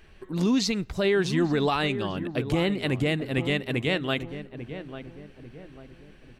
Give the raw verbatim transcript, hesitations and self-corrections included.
losing players losing you're relying players on you're again, relying and again, on. and again and again and again, like.